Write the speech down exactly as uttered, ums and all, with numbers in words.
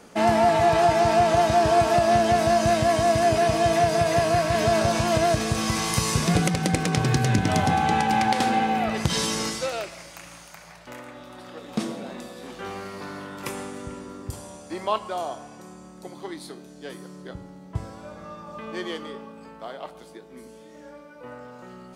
Die man daar, kom gou hier so. Jy, ja. Nee, nee, nee. Daai agterste.